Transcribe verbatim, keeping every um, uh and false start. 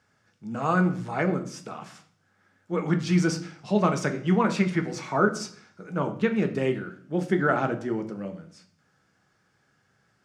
Non-violent stuff. What would Jesus, hold on a second, you want to change people's hearts? No, give me a dagger. We'll figure out how to deal with the Romans.